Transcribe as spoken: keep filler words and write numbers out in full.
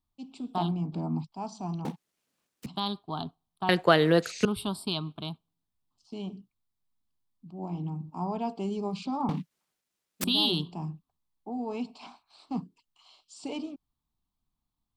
Ketchup Tal, también, pero mostaza no. tal cual, tal cual, lo excluyo siempre. Sí. Bueno, ahora te digo yo. Mirá Sí, esta. Uh, esta. Ser